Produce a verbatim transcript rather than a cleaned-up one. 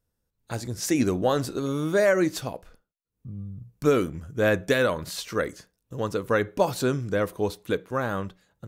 As you can see, the ones at the very top, boom, they're dead on straight. The ones at the very bottom, they're of course flipped round,